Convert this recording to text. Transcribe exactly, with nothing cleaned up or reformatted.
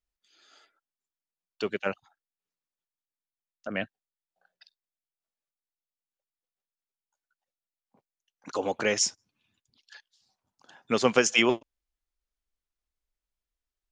¿Tú qué tal? También. ¿Cómo crees? ¿No son festivos?